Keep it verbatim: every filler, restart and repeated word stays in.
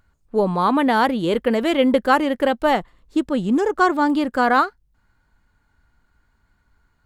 உன் மாமனார் ஏற்கனவே ரெண்டு கார் இருக்கறப்ப இப்போ இன்னொரு கார் வாங்கியிருக்காராம்.